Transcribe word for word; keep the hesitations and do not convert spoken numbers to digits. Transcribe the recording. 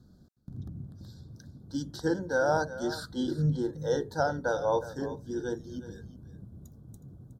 Die Kinder gestehen den Eltern daraufhin ihre Liebe.